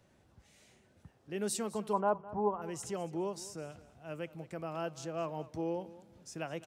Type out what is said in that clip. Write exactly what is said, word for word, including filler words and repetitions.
Les notions incontournables pour investir en bourse avec mon camarade Gérard Rampeau, c'est la réclamation.